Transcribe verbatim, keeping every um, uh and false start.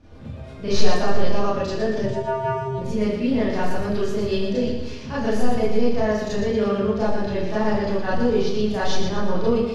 Deși a stat în etapa precedentă, ține bine în clasamentul seriei întâi, adversarele directe ale sucevenilor în lupta pentru evitarea retrogradării Știința și Dinamo doi